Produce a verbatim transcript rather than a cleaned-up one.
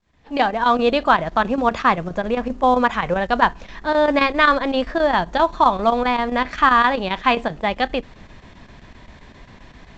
เดี๋ยวเดี๋ยวเอางี้ดีกว่าเดี๋ยวตอนที่โมดถ่ายเดี๋ยวโมดจะเรียกพี่โป้มาถ่ายด้วยแล้วก็แบบเออแนะนำอันนี้คือแบบเจ้าของโรงแรมนะคะอะไรเงี้ยใครสนใจก็ติด